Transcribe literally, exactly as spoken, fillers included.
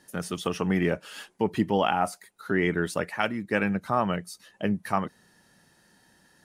of social media, but people ask creators like, how do you get into comics? And comic